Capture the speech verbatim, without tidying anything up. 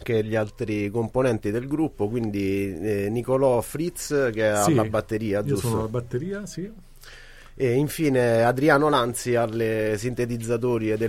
anche gli altri componenti del gruppo, quindi eh, Nicolò Fritz che è sì, alla batteria, giusto? Io sono alla batteria, sì. E infine Adriano Lanzi alle sintetizzatori ed